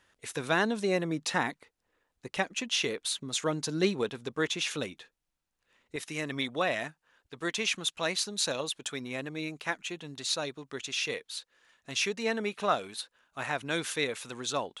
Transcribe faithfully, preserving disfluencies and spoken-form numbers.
If the van of the enemy tack, the captured ships must run to leeward of the British fleet. If the enemy wear, the British must place themselves between the enemy and captured and disabled British ships, and should the enemy close, I have no fear for the result.